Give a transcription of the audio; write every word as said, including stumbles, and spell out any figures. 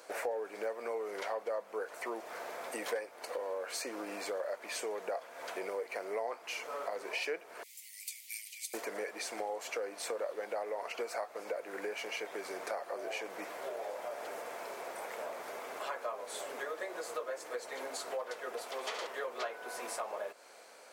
forward. You never know when you have that breakthrough event or series or episode that, you know, it can launch as it should. You need to make these small strides so that when that launch does happen, that the relationship is intact as it should be. Hi Carlos, do you think this is the best West Indian squad at your disposal, or would you like to see someone else?